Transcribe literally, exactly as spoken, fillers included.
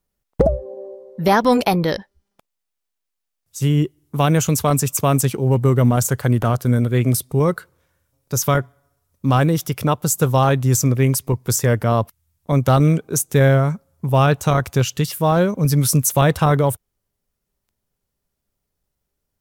Werbung Ende. Sie waren ja schon zwanzig zwanzig Oberbürgermeisterkandidatin in Regensburg. Das war, meine ich, die knappeste Wahl, die es in Regensburg bisher gab. Und dann ist der Wahltag der Stichwahl und Sie müssen zwei Tage auf